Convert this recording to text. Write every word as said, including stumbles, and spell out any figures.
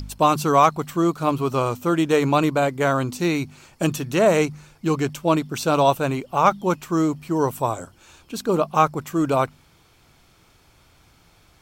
Sponsor AquaTrue comes with a thirty-day money-back guarantee, and today you'll get twenty percent off any AquaTrue purifier. Just go to aqua true dot com.